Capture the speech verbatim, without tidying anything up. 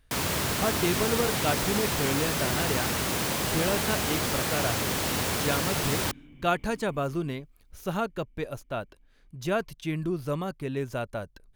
हा टेबलवर काठीने खेळल्या जाणाऱ्या खेळाचा एक प्रकार आहे, ज्यामध्ये काठाच्या बाजूने सहा कप्पे असतात, ज्यात चेंडू जमा केले जातात.